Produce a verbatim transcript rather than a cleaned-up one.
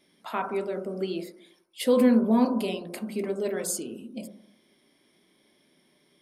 popular belief, children won't gain computer literacy if